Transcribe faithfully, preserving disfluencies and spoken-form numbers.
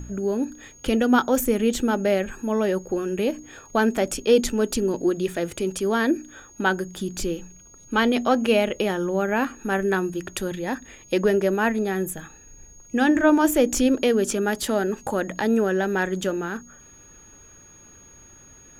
duong' kendo ma oserit maber moloyo kuonde one hundred thirty-eight moting'o udi five hundred twenty-one mag kite, mane oger e alwora mar Nam Victoria e gwenge mar Nyanza. Nonro mosetim e weche machon kod anyuola mar joma